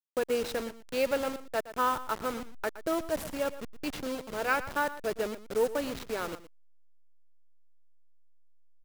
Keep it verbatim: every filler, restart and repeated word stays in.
उपदेशं केवलं तथा अहम् अट्टोकस्य भित्तिषु मराठाध्वजं रोपयिष्यामि।